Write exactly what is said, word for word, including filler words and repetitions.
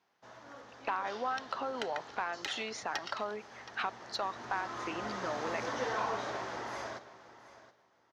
大灣區和泛珠省區合作發展努力